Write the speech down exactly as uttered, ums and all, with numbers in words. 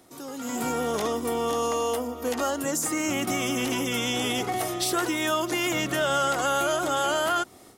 به من رسیدی شدی امیدم